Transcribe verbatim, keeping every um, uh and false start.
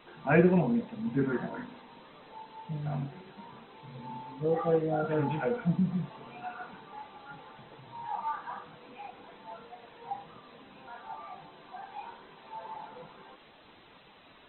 ああいうところも見てといた方がいい。業界が大事。